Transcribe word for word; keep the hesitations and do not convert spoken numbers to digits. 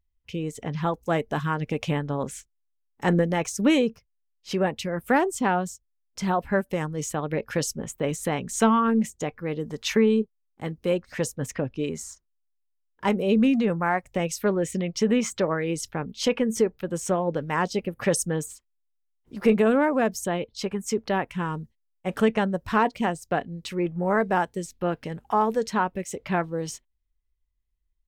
cookies and helped light the Hanukkah candles. And the next week, she went to her friend's house to help her family celebrate Christmas. They sang songs, decorated the tree, and baked Christmas cookies. I'm Amy Newmark. Thanks for listening to these stories from Chicken Soup for the Soul, The Magic of Christmas. You can go to our website, chicken soup dot com, and click on the podcast button to read more about this book and all the topics it covers.